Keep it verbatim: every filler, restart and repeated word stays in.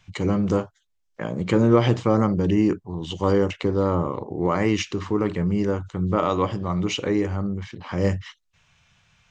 الكلام ده. يعني كان الواحد فعلا بريء وصغير كده، وعايش طفولة جميلة. كان بقى الواحد ما عندوش أي هم في الحياة.